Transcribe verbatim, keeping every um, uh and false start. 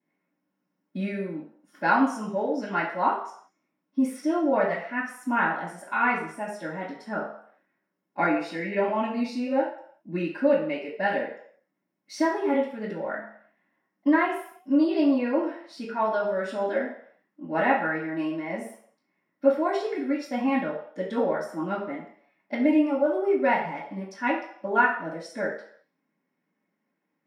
You found some holes in my plot? He still wore that half-smile as his eyes assessed her head to toe. Are you sure you don't want to be Sheila? We could make it better. Shelley headed for the door. Nice meeting you, she called over her shoulder. Whatever your name is. Before she could reach the handle, the door swung open, admitting a willowy redhead in a tight black leather skirt.